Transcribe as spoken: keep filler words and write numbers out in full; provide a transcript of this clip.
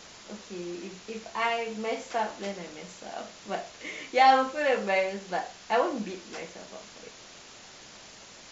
Okay, if if I mess up, then I mess up. But yeah, I will feel embarrassed, but I won't beat myself up for it.